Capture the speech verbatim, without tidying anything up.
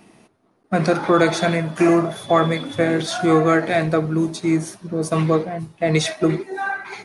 Other productions include Formic Fairs, yogurt and the blue cheese, Rosenborg and Danish Blue.